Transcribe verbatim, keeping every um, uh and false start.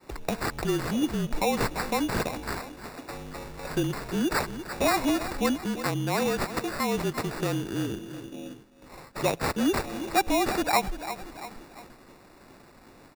exklusiven Post-Content. Fünftens, er hilft Kunden ein neues Zuhause zu finden. Sechstens, er postet auf